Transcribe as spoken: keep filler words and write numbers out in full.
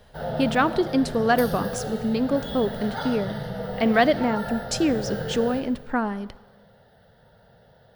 He had dropped it into a letterbox with mingled hope and fear, and read it now through tears of joy and pride.